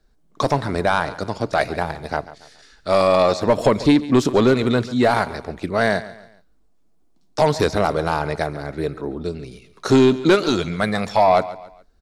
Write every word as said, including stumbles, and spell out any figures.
ก็ต้องทำให้ได้ก็ต้องเข้าใจให้ได้นะครับสำหรับคนที่รู้สึกว่าเรื่องนี้เป็นเรื่องที่ยากเนี่ยผมคิดว่าต้องเสียสละเวลาในการมาเรียนรู้เรื่องนี้คือเรื่องอื่นมันยังพอ